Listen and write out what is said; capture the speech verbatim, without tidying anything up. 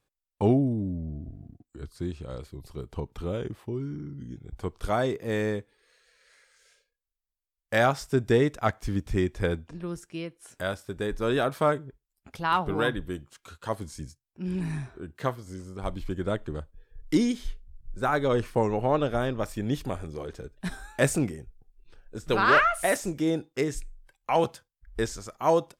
Oh, jetzt sehe ich also unsere Top drei Folgen. Top drei, äh, erste Date-Aktivitäten. Los geht's. Erste Date. Soll ich anfangen? Klar. Ich bin ready, wegen Kaffeeseason. Kaffeeseason habe ich mir Gedanken gemacht. Ich sage euch von vornherein, was ihr nicht machen solltet. Essen gehen. Ist was? Wo- Essen gehen ist out. Ist es out.